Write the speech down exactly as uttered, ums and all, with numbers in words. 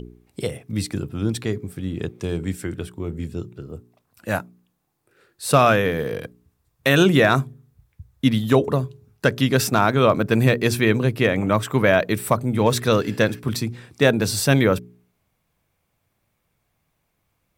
Ja, vi skider på videnskaben, fordi at, øh, vi føler sgu, at vi ved bedre. Ja. Så øh, alle jer idioter, der gik og snakkede om, at den her S V M-regering nok skulle være et fucking jordskred i dansk politik, det er den da så sandelig også.